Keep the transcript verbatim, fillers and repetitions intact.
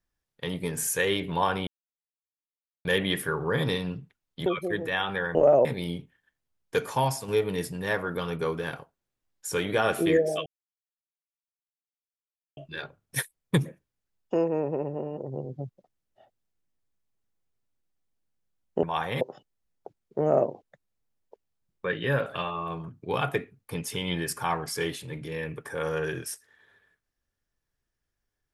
and you can save money. Maybe if you're renting, you know, if you're down there in Well, Miami, the cost of living is never going to go down. So you got to figure yeah. something out. Miami. Wow. But yeah, um, we'll have to continue this conversation again because